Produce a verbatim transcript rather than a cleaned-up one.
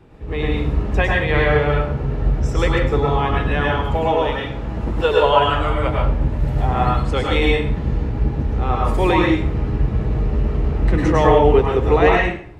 Me, take me over, select the line, and now I'm following the line over. Um, so again, uh, fully control with the blade.